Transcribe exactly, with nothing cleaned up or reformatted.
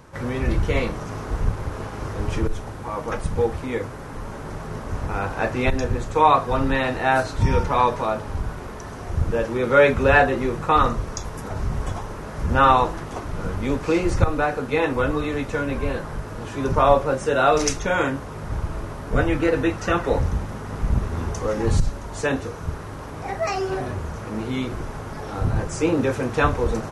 community came, and she was uh, what spoke here. Uh, at the end of his talk, one man asked Srila Prabhupada that we are very glad that you've come. Now, uh, you please come back again. When will you return again? And Srila Prabhupada said, I will return when you get a big temple for this center. And he uh, had seen different temples in